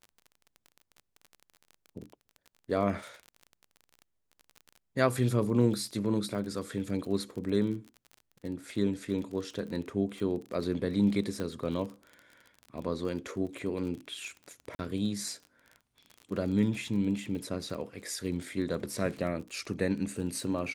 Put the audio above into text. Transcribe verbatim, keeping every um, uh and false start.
Ja, ja, auf jeden Fall Wohnungs die Wohnungslage ist auf jeden Fall ein großes Problem in vielen, vielen Großstädten. In Tokio, also in Berlin geht es ja sogar noch, aber so in Tokio und Paris oder München, München bezahlt ja auch extrem viel. Da bezahlt ja Studenten für ein Zimmer